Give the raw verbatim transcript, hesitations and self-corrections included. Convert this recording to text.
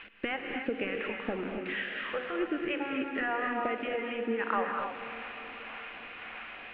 werden zur Geltung kommen. Und so ist es eben ähm, bei dir im Leben ja auch.